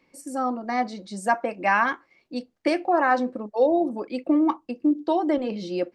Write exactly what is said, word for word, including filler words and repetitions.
precisando, né, de desapegar e ter coragem para o novo e com e com toda a energia.